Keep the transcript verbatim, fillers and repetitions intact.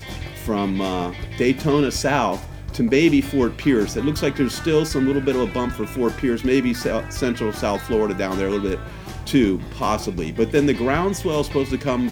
from uh, Daytona South to maybe Fort Pierce. It looks like there's still some little bit of a bump for Fort Pierce, maybe South, Central South Florida down there a little bit too, possibly. But then the groundswell is supposed to come